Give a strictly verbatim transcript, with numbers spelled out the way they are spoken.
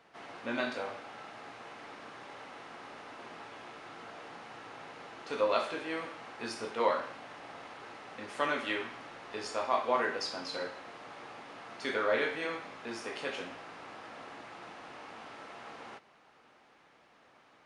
Memento. To the left of you is the door. In front of you is the hot water dispenser. To the right of you is the kitchen.